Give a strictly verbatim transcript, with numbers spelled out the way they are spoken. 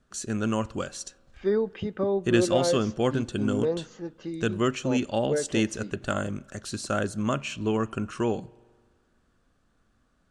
in the Northwest. It is also important to note that virtually all states at the time exercised much lower control.